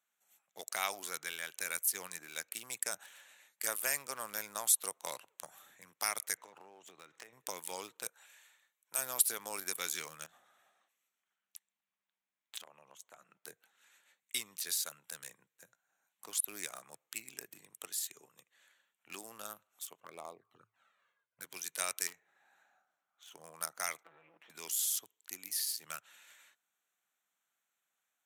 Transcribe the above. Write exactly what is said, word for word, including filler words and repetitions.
o causa delle alterazioni della chimica che avvengono nel nostro corpo, in parte corroso dal tempo, a volte dai nostri amori d'evasione. Ciò nonostante, incessantemente costruiamo pile di impressioni, l'una sopra l'altra, depositate su una carta da lucido sottilissima,